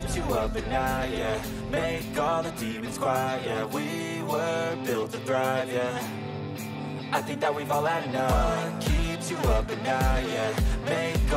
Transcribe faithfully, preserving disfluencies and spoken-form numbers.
you up at night, yeah. Make all the demons quiet, yeah. We were built to thrive, yeah. I think that we've all had enough. What keeps you up at night, yeah. Make